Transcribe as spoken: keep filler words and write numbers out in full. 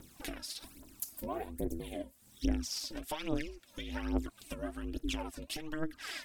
Yes. What? Yes. And finally, we have the Reverend Jonathan Kinberg,